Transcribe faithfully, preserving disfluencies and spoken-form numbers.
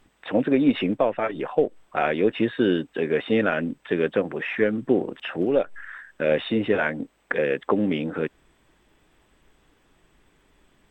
从这个疫情爆发以后啊，尤其是这个新西兰这个政府宣布，除了呃新西兰呃公民和